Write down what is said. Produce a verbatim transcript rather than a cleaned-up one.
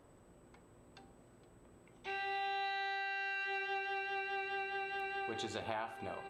which is a half note.